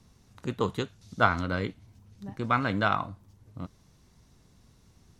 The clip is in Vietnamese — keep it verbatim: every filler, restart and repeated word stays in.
cái tổ chức đảng ở đấy, cái ban lãnh đạo